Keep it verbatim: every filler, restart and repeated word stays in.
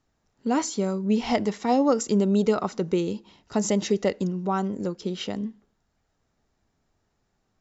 last year we had the fireworks in the middle of the bay concentrated in one location